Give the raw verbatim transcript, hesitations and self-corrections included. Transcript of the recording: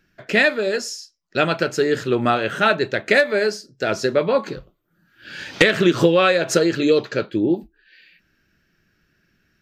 הכבש, למה אתה צריך לומר אחד? את הכבש תעשה בבוקר. איך לכאורה היה צריך להיות כתוב?